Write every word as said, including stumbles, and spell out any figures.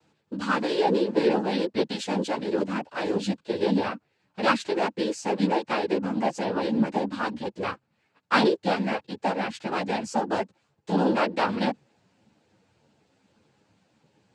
भावे यांनी वेळोवेळी ब्रिटिशांच्या विरोधात आयोजित केलेल्या राष्ट्रव्यापी सविनय कायदेभंग चळवळींमध्ये भाग घेतला आणि त्यांना इतर राष्ट्रवाद्यांसोबत तुरुंगात डांबण्यात